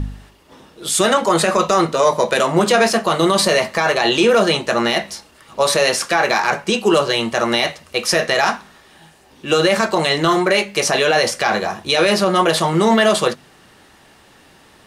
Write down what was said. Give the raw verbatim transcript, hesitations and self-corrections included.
Suena un consejo tonto, ojo, pero muchas veces cuando uno se descarga libros de internet o se descarga artículos de internet, etcétera, lo deja con el nombre que salió la descarga. Y a veces esos nombres son números o el